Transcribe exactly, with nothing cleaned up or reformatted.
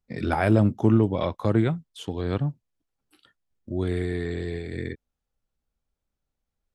العالم كله بقى قرية صغيرة، و